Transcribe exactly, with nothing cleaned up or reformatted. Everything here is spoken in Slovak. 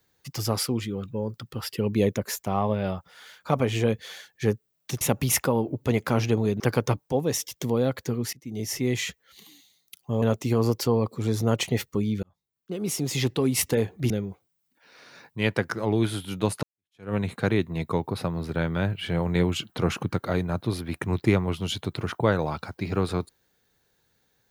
si to zaslúžil, lebo on to proste robí aj tak stále a chápeš, že, že teď sa pískalo úplne každému jedno. Taká tá povesť tvoja, ktorú si ty nesieš na tých rozhodcov, akože značne vplýva. Nemyslím si, že to isté by nemu. Nie, tak Luis dostal červených kariet niekoľko, samozrejme, že on je už trošku tak aj na to zvyknutý a možno, že to trošku aj láka tých rozhodcov.